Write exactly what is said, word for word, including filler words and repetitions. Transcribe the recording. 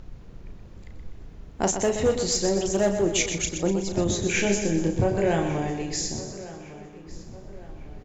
Оставь отзыв своим разработчикам, чтобы они тебя усовершенствовали до программы, Алиса.